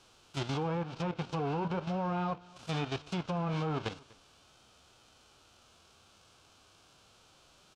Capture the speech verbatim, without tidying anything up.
You can go ahead and take and put a little bit more out, and it just keep on moving.